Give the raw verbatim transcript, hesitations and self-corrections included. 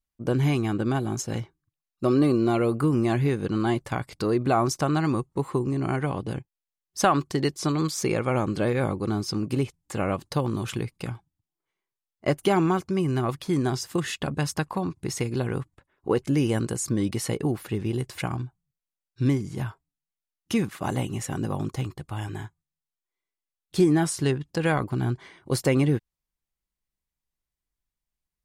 den hängande mellan sig. De nynnar och gungar huvudena i takt och ibland stannar de upp och sjunger några rader. Samtidigt som de ser varandra i ögonen som glittrar av tonårslycka. Ett gammalt minne av Kinas första bästa kompis seglar upp och ett leende smyger sig ofrivilligt fram. Mia. Gud vad länge sedan det var hon tänkte på henne. Kina sluter ögonen och stänger ut